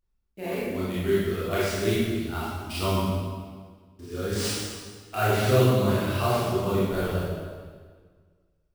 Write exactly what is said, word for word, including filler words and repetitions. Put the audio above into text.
Okay. When we were to the isolated and have to jump to the ice, I felt my half of the body paralyzed.